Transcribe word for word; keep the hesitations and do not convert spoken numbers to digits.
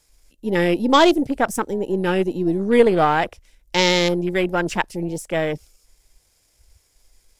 you know, you might even pick up something that you know that you would really like, and you read one chapter and you just go,